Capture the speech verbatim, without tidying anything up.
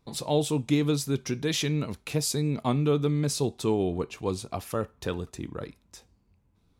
also gave us the tradition of kissing under the mistletoe, which was a fertility rite.